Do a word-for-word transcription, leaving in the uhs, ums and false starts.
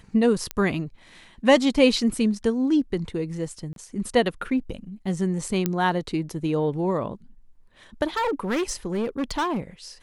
No spring. Vegetation seems to leap into existence instead of creeping, as in the same latitudes of the Old World. But how gracefully it retires!